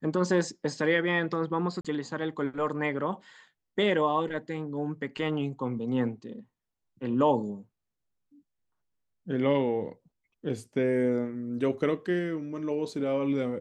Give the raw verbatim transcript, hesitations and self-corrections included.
Entonces, estaría bien, entonces vamos a utilizar el color negro, pero ahora tengo un pequeño inconveniente, el logo. El logo, este, yo creo que un buen logo sería el de